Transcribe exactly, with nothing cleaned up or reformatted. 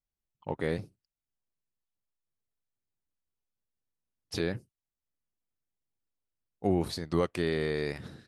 Ok, sí. Uf, sin duda que